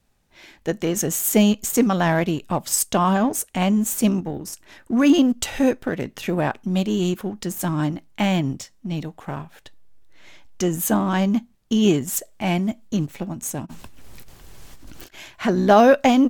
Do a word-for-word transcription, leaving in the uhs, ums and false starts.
that there's a similarity of styles and symbols reinterpreted throughout medieval design and needlecraft. Design is an influencer. Hello and